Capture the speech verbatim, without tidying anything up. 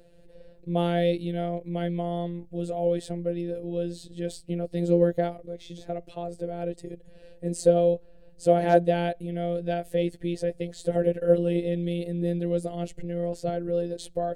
my, you know, my mom was always somebody that was just, you know, things will work out. Like, she just had a positive attitude. And so, so I had that, you know, that faith piece, I think, started early in me. And then there was the entrepreneurial side really that sparked